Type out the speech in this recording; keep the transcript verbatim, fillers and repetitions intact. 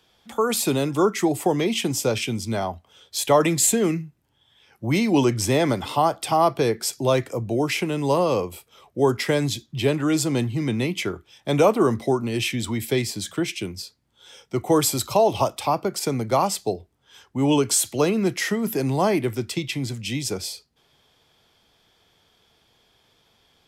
person and virtual formation sessions now, starting soon. We will examine hot topics like abortion and love, or transgenderism and human nature, and other important issues we face as Christians. The course is called Hot Topics and the Gospel. We will explain the truth in light of the teachings of Jesus.